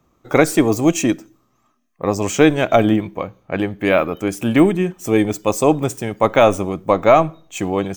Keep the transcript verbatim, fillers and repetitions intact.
Красиво звучит. Разрушение Олимпа, Олимпиада. То есть люди своими способностями показывают богам, чего они